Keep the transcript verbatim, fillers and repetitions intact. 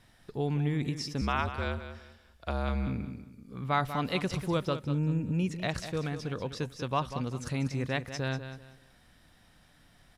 om nu iets te maken um, waarvan ik het gevoel heb dat n- niet echt veel mensen erop zitten te wachten, omdat het geen directe